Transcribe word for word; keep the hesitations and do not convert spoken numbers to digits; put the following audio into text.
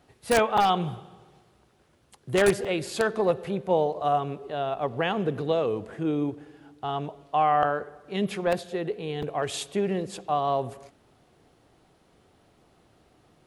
So um, there's a circle of people um, uh, around the globe who um, are interested and are students of